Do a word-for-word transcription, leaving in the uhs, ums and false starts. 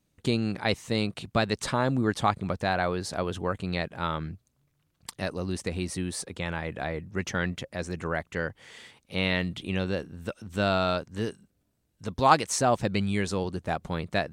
I think by the time we were talking about that, I was I was working at um, at La Luz de Jesus again. I I had returned as the director, and you know the the the the, the blog itself had been years old at that point. That